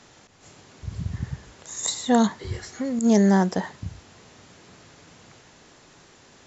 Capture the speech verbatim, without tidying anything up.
все не надо